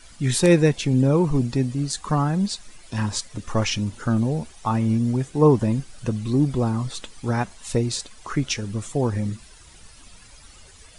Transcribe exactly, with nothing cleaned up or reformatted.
"You say that you know who did these crimes?" asked the Prussian colonel, eyeing with loathing the blue-bloused, rat-faced creature before him.